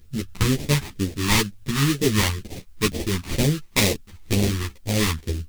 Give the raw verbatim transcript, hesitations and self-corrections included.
The protest was led through the ranks, but to a point halt following its origin.